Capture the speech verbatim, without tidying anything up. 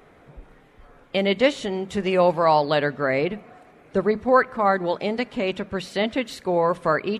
In addition to the overall letter grade, the report card will indicate a percentage score for each